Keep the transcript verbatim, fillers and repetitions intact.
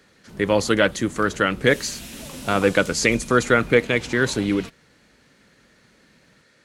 They've also got two first-round picks. Uh, they've got the Saints' first-round pick next year, so you would